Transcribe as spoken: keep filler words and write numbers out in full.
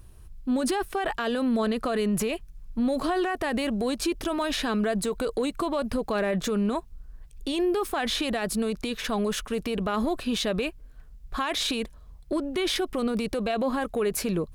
মুজাফফর আলম মনে করেন যে মুঘলরা তাদের বৈচিত্র্যময় সাম্রাজ্যকে ঐক্যবদ্ধ করার জন্য ইন্দো ফার্সি রাজনৈতিক সংস্কৃতির বাহক হিসাবে ফার্সির উদ্দেশ্যপ্রণোদিত ব্যবহার করেছিল।